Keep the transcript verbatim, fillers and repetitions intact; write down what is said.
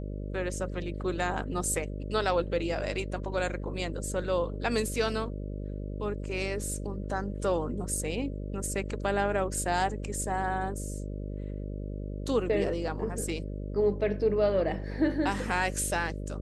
pero esa película, no sé, no la volvería a ver y tampoco la recomiendo, solo la menciono porque es un tanto, no sé, no sé qué palabra usar, quizás turbia, Pero, digamos así. Como perturbadora. Ajá, exacto.